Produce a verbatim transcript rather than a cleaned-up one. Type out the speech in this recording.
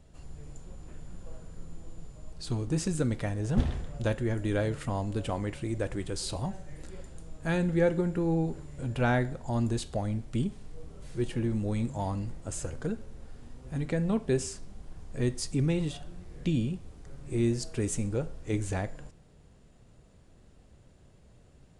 So this is the mechanism that we have derived from the geometry that we just saw, and we are going to drag on this point P, which will be moving on a circle, and you can notice its image T is tracing a exact